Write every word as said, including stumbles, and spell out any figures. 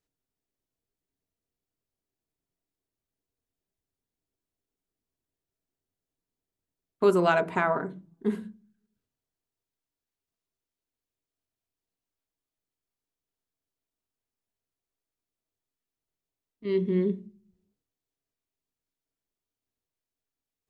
Holds a lot of power. Mm-hmm.